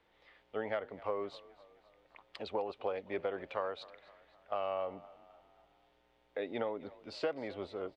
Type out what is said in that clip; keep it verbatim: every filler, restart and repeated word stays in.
learning how to compose as well as play, be a better guitarist. Um, you know, the, the seventies was a